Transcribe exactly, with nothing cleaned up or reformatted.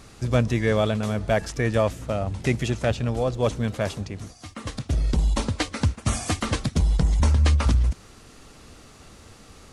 This is Bunty Grewal and I'm at backstage of uh, Kingfisher Fashion Awards. Watch me on Fashion T V.